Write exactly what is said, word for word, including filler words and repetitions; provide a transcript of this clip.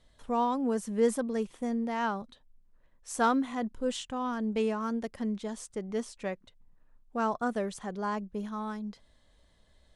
throng was visibly thinned out. Some had pushed on beyond the congested district, while others had lagged behind.